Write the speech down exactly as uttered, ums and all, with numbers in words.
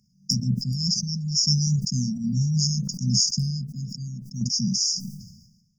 And if you also listening to music instead of your purchase.